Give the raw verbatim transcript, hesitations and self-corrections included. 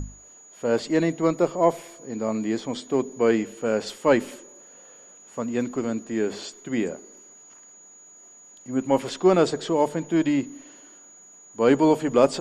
vers eenentwintig af, en dan lees ons tot by vers vyf van eerste Korintiërs twee. Jy moet maar verskoon as ek so af en toe die Bybel of die bladsy